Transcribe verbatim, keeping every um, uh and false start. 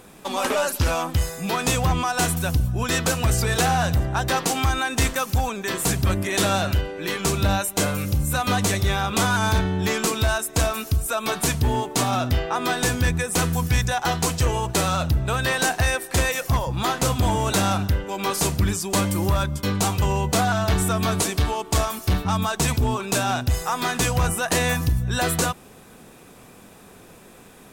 Rasta Moni wa malasta ulibe mwaswela Akapumana ndika kunde sipakela Lilu lasta sama nyama Lilu lasta sama tipopa Amalemekeza kupita akuchoka Donela F K O madomola Koma so please watu watu Amboba sama tipopa Amajikonda Amandi waza en lasta